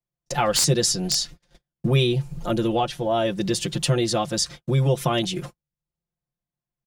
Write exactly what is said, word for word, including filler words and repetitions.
our citizens, we, under the watchful eye of the district attorney's office, we will find you.